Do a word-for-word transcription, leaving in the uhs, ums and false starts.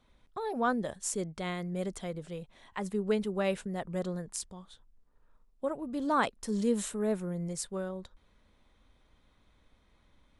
"I wonder," said Dan meditatively, as we went away from that redolent spot, "what it would be like to live forever in this world."